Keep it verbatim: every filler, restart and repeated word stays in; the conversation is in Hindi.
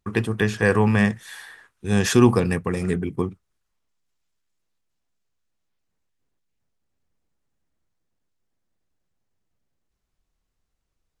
छोटे छोटे शहरों में अ, शुरू करने पड़ेंगे बिल्कुल।